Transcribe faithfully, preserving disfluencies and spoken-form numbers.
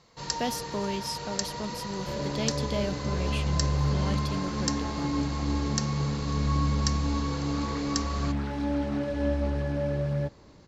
Best boys are responsible for the day-to-day operation of the lighting or brick department.